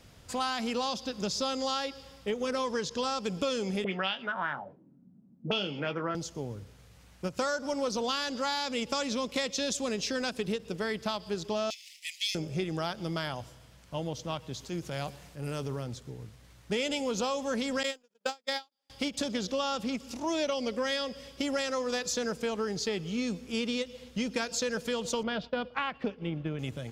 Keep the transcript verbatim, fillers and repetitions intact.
Fly, he lost it in the sunlight. It went over his glove and boom, hit him right in the eye. Boom, another run scored. The third one was a line drive, and he thought he was going to catch this one, and sure enough, it hit the very top of his glove and boom, hit him right in the mouth. Almost knocked his tooth out, and another run scored. The inning was over. He ran to the dugout. He took his glove. He threw it on the ground. He ran over that center fielder and said, "You idiot, you've got center field so messed up, I couldn't even do anything."